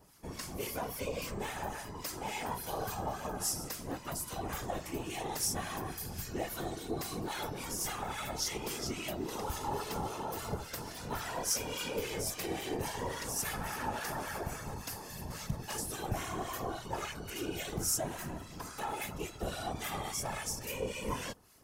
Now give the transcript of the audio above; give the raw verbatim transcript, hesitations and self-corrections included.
Viva vida é a voz da pastora da criança, levando uma mensagem de amor, paz e esperança. Pastoral da criança, para que todas as crianças